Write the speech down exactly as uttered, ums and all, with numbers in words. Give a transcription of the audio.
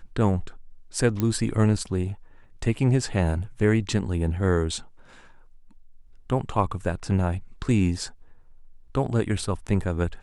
"Don't," said Lucy earnestly, taking his hand very gently in hers. "Don't talk of that tonight, please. Don't let yourself think of it.